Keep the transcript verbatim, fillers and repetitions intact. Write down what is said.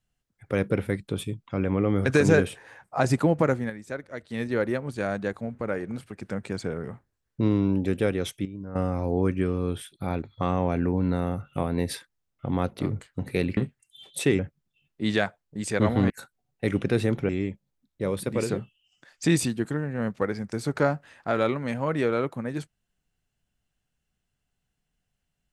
Me parece perfecto, sí. Hablemoslo mejor con Entonces, ellos. a- así como para finalizar, ¿a quiénes llevaríamos ya, ya como para irnos? Porque tengo que hacer algo. Mm, yo llevaría a Ospina, a Hoyos, a Almao, a Luna, a Vanessa, a Matthew, Ok. Angélica. ¿Sí? Sí. Y ya, y cerramos Ujú. ahí. El grupito de siempre. ¿Y, ¿y a vos te parece? Listo. Sí, sí, yo creo que me parece. Entonces toca hablarlo mejor y hablarlo con ellos